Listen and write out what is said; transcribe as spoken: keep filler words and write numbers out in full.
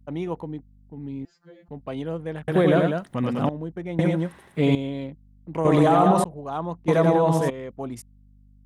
amigos, con, mi, con mis compañeros de la escuela, escuela cuando estábamos muy pequeños, eh, roleábamos o jugábamos que éramos eh, policías.